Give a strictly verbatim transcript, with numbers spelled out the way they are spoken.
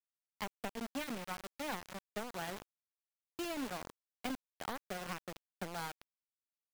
at seven p.m. we were on the trail, and so was Daniel. And he also happened to love